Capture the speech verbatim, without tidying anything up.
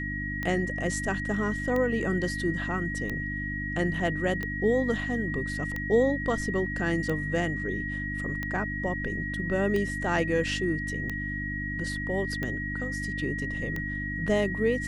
and as Tartarin thoroughly understood hunting and had read all the handbooks of all possible kinds of venery, from cap popping to Burmese tiger shooting, the sportsmen constituted him their great